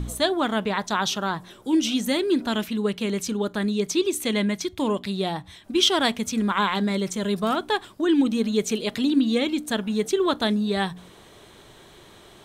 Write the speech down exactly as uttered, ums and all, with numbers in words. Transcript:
والرابعة عشرة أنجز من طرف الوكالة الوطنية للسلامة الطرقية بشراكة مع عمالة الرباط والمديرية الإقليمية للتربية الوطنية